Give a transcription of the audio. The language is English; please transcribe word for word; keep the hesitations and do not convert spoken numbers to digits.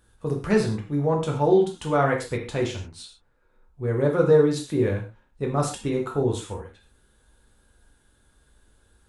For the present, we want to hold to our expectations. Wherever there is fear, there must be a cause for it.